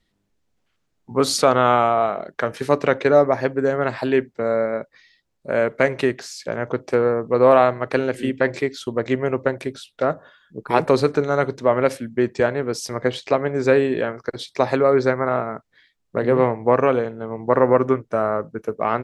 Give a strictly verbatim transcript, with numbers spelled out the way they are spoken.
بص انا كان في فتره كده بحب دايما احلي ب بانكيكس. يعني انا كنت بدور على مكان اللي فيه مم. بانكيكس وبجيب منه بانكيكس وبتاع. اوكي. حتى وصلت ان انا كنت بعملها في البيت يعني، بس ما كانش تطلع مني زي، يعني ما كانش تطلع حلو قوي زي ما انا مم. بجيبها من بره، لان من بره برضو انت بتبقى